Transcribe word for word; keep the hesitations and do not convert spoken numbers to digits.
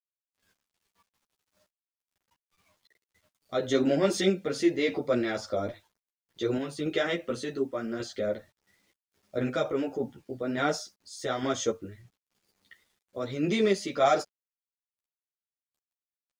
आज जगमोहन सिंह प्रसिद्ध एक उपन्यासकार है। जगमोहन सिंह क्या है? एक प्रसिद्ध उपन्यासकार है और इनका प्रमुख उप, उपन्यास श्यामा स्वप्न है। और हिंदी में शिकार